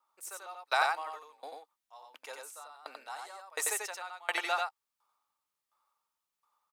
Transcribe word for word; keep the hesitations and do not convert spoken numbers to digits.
Plan ಮಾಡೋನು ಅವ್ನ ಕೆಲಸ ನಯ ಪೈಸೆ ಚೆನ್ನಾಗಿ ಮಾಡಿಲ್ಲ.